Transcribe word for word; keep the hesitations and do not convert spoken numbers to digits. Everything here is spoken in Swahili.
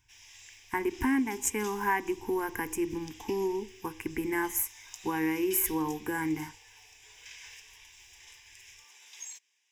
Alipanda cheo hadi kuwa katibu mkuu wa kibinafsi wa rais wa Uganda.